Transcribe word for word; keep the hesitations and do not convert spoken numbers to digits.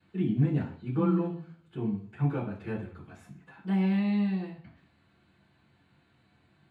있느냐 이걸로 음. 좀 평가가 돼야 될 것 같습니다. 네.